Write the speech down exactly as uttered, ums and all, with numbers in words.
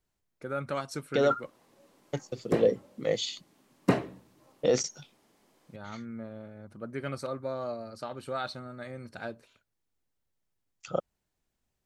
كده انت واحد صفر كده ليك بقى. واحد صفر ليا، ماشي. اسأل. يا عم طب اديك انا سؤال بقى صعب شويه عشان انا ايه نتعادل.